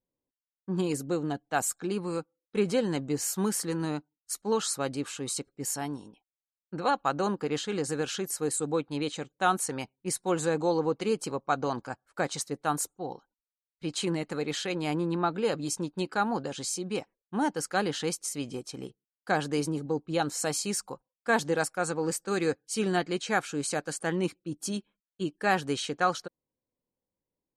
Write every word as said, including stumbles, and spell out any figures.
неизбывно тоскливую, предельно бессмысленную, сплошь сводившуюся к писанине. Два подонка решили завершить свой субботний вечер танцами, используя голову третьего подонка в качестве танцпола. Причины этого решения они не могли объяснить никому, даже себе. Мы отыскали шесть свидетелей. Каждый из них был пьян в сосиску, каждый рассказывал историю, сильно отличавшуюся от остальных пяти, и каждый считал, что